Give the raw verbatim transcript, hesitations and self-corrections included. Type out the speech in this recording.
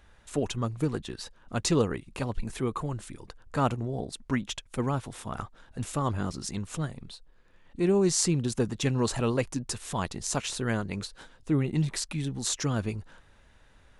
Fought among villagers, artillery galloping through a cornfield, garden walls breached for rifle fire, and farmhouses in flames. It always seemed as though the generals had elected to fight in such surroundings through an inexcusable striving